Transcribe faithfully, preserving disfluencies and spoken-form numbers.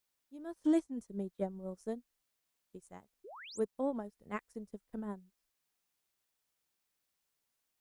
"You must listen to me, Jem Wilson," she said, with almost an accent of command.